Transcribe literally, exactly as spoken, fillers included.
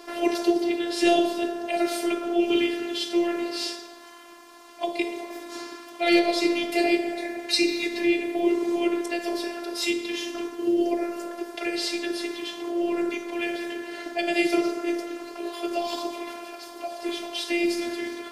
Voortstond in eenzelfde erfelijke onderliggende stoornis. Ook in, maar je was in die tijd natuurlijk psychiatrie geworden, net als dat zit tussen de oren, depressie, dat zit tussen de oren, bipolair. En men heeft altijd met gedachten, dat is nog steeds natuurlijk.